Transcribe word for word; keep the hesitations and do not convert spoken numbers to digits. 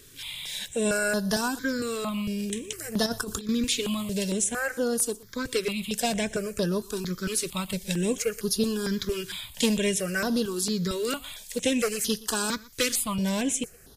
Dar dacă primim și numărul de dosar, se poate verifica, dacă nu pe loc, pentru că nu se poate pe loc, cel puțin într-un timp rezonabil, o zi, două, putem verifica personal